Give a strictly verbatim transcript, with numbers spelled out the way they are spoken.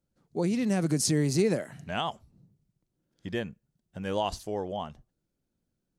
Well, he didn't have a good series either. No, he didn't. And they lost four one.